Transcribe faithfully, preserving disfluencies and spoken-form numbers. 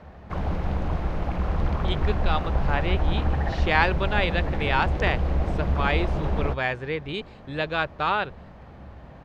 इक कम्म-थाह्‌रै गी शैल बनाई रक्खने आस्तै सफाई सुपरवाइज़रै दी लगातार